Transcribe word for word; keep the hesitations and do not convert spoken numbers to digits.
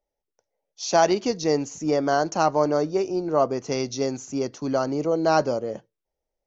شریک جنسی من توانایی این رابطه جنسی طولانی رو نداره.